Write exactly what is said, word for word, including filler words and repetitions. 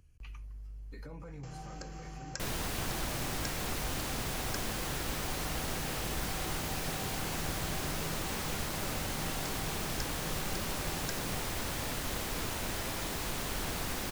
The company was founded by